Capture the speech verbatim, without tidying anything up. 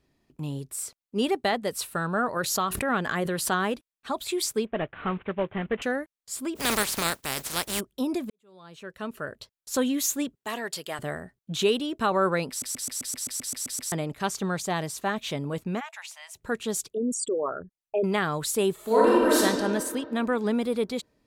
needs. Need a bed that's firmer or softer on either side? Helps you sleep at a comfortable temperature? Sleep Number smart beds let you individualize your comfort, so you sleep better together. J D Power ranks in customer satisfaction with mattresses purchased in-store. And now save forty percent on the Sleep Number limited edition.